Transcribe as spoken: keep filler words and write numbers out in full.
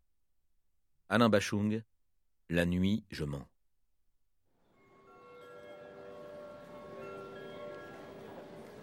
Alain Bachung, La nuit, je mens.